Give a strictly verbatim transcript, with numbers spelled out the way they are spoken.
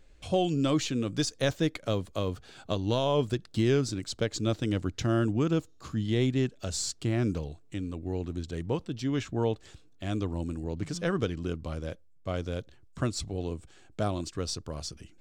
whole notion of this ethic of, of a love that gives and expects nothing of return would have created a scandal in the world of his day, both the Jewish world and the Roman world, because everybody lived by that by that principle of balanced reciprocity.